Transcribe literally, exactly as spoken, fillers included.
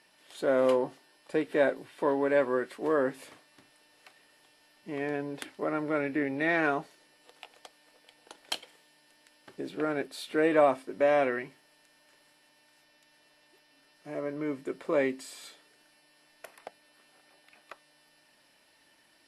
So take that for whatever it's worth. And what I'm going to do now is run it straight off the battery. I haven't moved the plates.